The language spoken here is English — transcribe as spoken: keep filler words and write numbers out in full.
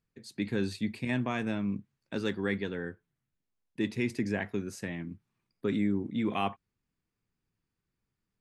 It's because you can buy them as like regular. They taste exactly the same, but you you opt